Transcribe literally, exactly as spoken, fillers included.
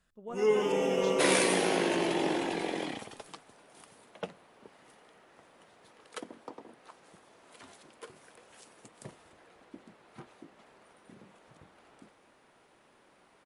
But what